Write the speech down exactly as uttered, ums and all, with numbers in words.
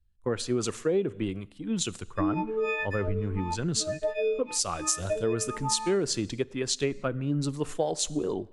Of course, he was afraid of being accused of the crime, although he knew he was innocent. But besides that, there was the conspiracy to get the estate by means of the false will.